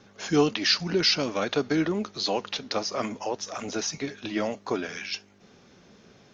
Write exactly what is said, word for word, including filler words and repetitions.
Für die schulische Weiterbildung sorgt das am Ort ansässige Lyon College.